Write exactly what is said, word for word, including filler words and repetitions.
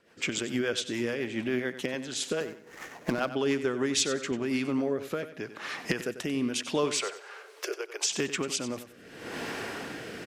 at U S D A as you do here at Kansas State. And I believe their research will be even more effective if the team is closer to the constituents and the